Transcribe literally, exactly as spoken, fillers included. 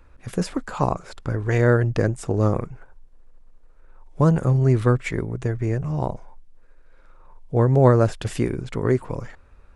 If this were caused by rare and dense alone, one only virtue would there be in all, or more or less diffused or equally.